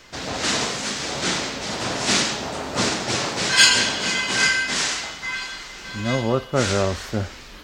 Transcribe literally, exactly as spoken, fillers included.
Ну вот, пожалуйста.